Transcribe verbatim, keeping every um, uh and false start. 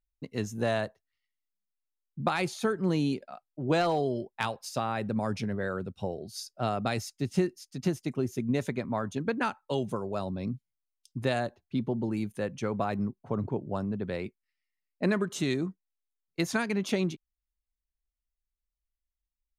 is that by certainly well outside the margin of error of the polls, uh, by stati- statistically significant margin, but not overwhelming, that people believe that Joe Biden, quote unquote, won the debate. And number two, it's not going to change